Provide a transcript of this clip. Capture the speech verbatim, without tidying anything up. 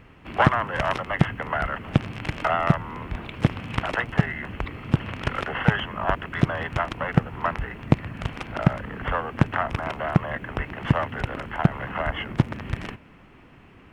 One on the on the Mexican matter. Um, I think the decision ought to be made not later than Monday, uh, so that the top man down there can be consulted in a timely fashion.